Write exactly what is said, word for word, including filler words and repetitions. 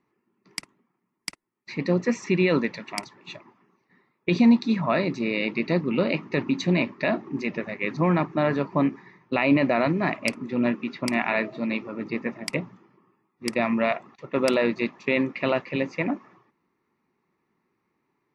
সেটা হচ্ছে serial data transmission. এখানে কি হয় যে ডেটাগুলো একটার পিছনে একটা যেতে থাকে। ধরুন আপনারা যখন লাইনে দাঁড়ান না, একজনের পিছনে আরেকজন এইভাবে যেতে থাকে। যদি আমরা ছোটবেলায় ওই যে ট্রেন খেলা খেলেছি না,